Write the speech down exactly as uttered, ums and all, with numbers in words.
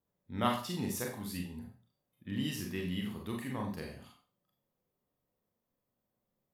Martine et sa cousine lisent des livres documentaires.